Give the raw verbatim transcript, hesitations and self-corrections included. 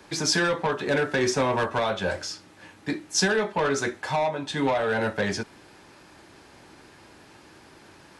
Use the serial port to interface some of our projects. The serial port is a common two-wire interface.